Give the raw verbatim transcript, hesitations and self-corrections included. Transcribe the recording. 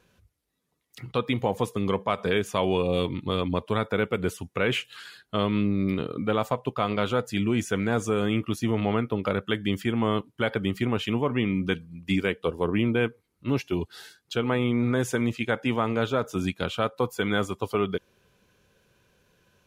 tot timpul au fost îngropate sau uh, măturate repede sub preș, um, de la faptul că angajații lui semnează inclusiv în momentul în care plec din firmă, pleacă din firmă și nu vorbim de director, vorbim de, nu știu, cel mai nesemnificativ angajat, să zic așa, tot semnează tot felul de